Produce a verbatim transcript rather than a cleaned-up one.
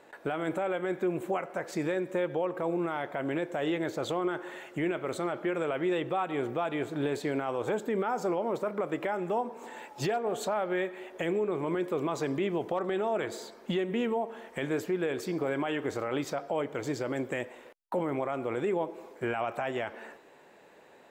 Lamentablemente un fuerte accidente volca una camioneta ahí en esa zona y una persona pierde la vida y varios, varios lesionados. Esto y más lo vamos a estar platicando, ya lo sabe, en unos momentos más en vivo, pormenores. Y en vivo el desfile del cinco de mayo que se realiza hoy precisamente conmemorando, le digo, la batalla